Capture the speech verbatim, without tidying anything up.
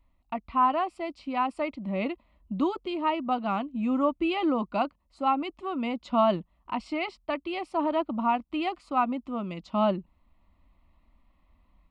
अठारह सए छियासठि धरि दू तिहाई बगान यूरोपीय लोकक स्वामित्वमे छल आ शेष तटीय शहरक भारतीयक स्वामित्वमे छल।